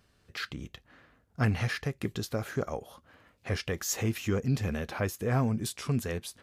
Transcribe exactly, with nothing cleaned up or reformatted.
steht. Ein Hashtag gibt es dafür auch. Hashtag Save Your Internet heißt er und ist schon selbst